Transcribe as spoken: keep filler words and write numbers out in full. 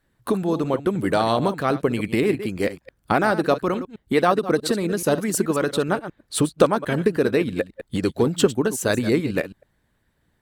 போது மட்டும் விடாம கால் பண்ணிக்கிட்டே இருக்கீங்க. ஆனா அதுக்கப்புறம் ஏதாவது பிரச்சனைன்னு சர்வீஸுக்கு வர சொன்னா சுத்தமா கண்டுக்கிறதே இல்ல. இது கொஞ்சம் கூட சரியே இல்ல.